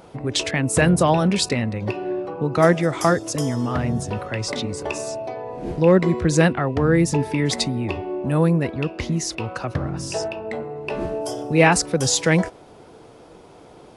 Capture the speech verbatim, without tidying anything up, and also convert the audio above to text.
which transcends all understanding, will guard your hearts and your minds in Christ Jesus. Lord, we present our worries and fears to you, knowing that your peace will cover us. We ask for the strength